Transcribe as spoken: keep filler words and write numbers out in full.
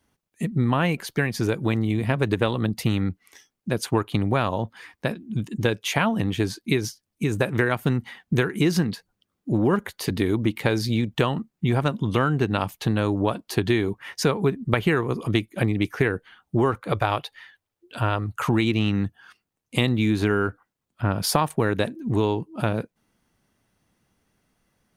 it, my experience is that when you have a development team that's working well, that the challenge is is is that very often there isn't work to do because you don't you haven't learned enough to know what to do. So by here, I'll be, I need to be clear: work about um, creating end user uh, software that will uh,